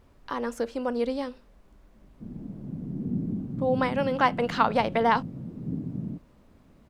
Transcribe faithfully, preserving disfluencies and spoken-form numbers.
อ่านหนังสือพิมพ์วันนี้หรือยังรู้ไหมเรื่องนึงกลายเป็นข่าวใหญ่ไปแล้ว